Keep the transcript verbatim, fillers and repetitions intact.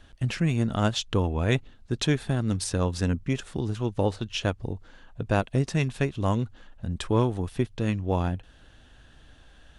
Entering an arched doorway, the two found themselves in a beautiful little vaulted chapel, about eighteen feet long and twelve or fifteen wide.